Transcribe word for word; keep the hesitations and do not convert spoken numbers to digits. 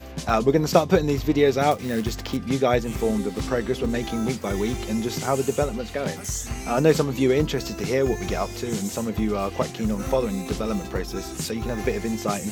Uh, we're going to start putting these videos out, you know, just to keep you guys informed of the progress we're making week by week and just how the development's going. Uh, I know some of you are interested to hear what we get up to, and some of you are quite keen on following the development process, so you can have a bit of insight